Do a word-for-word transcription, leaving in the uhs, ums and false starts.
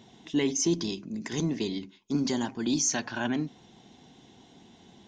Clay City, Greenville, Indianapolis, Sacramento.